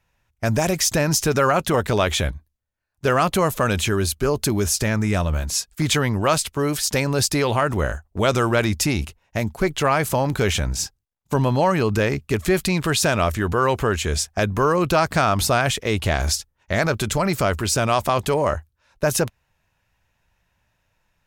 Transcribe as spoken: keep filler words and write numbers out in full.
And that extends to their outdoor collection. Their outdoor furniture is built to withstand the elements, featuring rust-proof stainless steel hardware, weather-ready teak, and quick-dry foam cushions. For Memorial Day, get fifteen percent off your Burrow purchase at burrow.com slash ACAST and up to twenty-five percent off outdoor. That's up